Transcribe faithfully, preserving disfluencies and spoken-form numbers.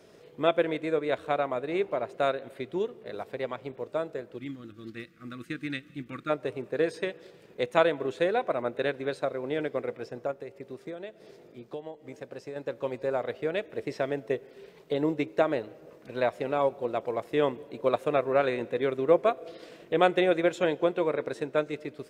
Me ha permitido viajar a Madrid para estar en Fitur, en la feria más importante del turismo, donde Andalucía tiene importantes intereses, estar en Bruselas para mantener diversas reuniones con representantes de instituciones y como vicepresidente del Comité de las Regiones, precisamente en un dictamen relacionado con la población y con las zonas rurales del interior de Europa. He mantenido diversos encuentros con representantes de instituciones